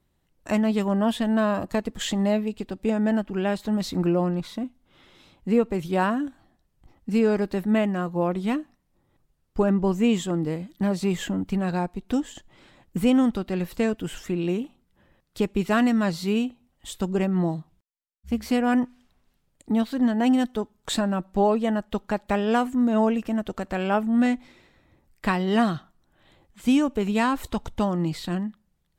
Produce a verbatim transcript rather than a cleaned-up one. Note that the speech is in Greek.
ένα γεγονός, ένα, κάτι που συνέβη και το οποίο εμένα τουλάχιστον με συγκλώνησε. Δύο παιδιά, δύο ερωτευμένα αγόρια που εμποδίζονται να ζήσουν την αγάπη τους, δίνουν το τελευταίο τους φιλί και πηδάνε μαζί στον γκρεμό. Δεν ξέρω αν νιώθω την ανάγκη να το ξαναπώ για να το καταλάβουμε όλοι και να το καταλάβουμε καλά. Δύο παιδιά αυτοκτόνησαν